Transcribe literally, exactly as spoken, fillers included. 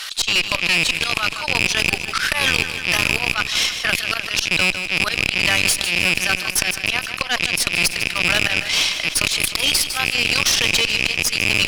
czyli Kopia-Cibrowa, Kołobrzegów, Chrzelu, Darłowa. Trafiła też do Głębi Gdańskiej w Zatoce. Jak poradzić sobie z tym problemem? Co się w tej sprawie już dzieje? Między innymi